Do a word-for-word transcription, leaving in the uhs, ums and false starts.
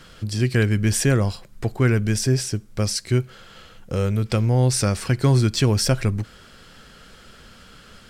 On disait qu'elle avait baissé, alors pourquoi elle a baissé? C'est parce que euh, notamment sa fréquence de tir au cercle a beaucoup...